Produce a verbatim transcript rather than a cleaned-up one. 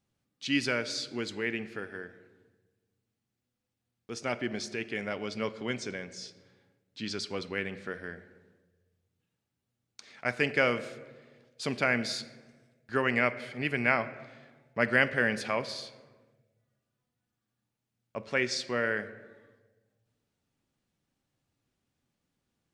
Jesus was waiting for her. Let's not be mistaken, that was no coincidence. Jesus was waiting for her. I think of sometimes growing up, and even now, my grandparents' house, a place where